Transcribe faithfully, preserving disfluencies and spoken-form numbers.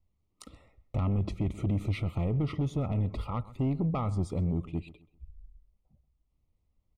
Damit wird für die Fischereibeschlüsse eine tragfähige Basis ermöglicht.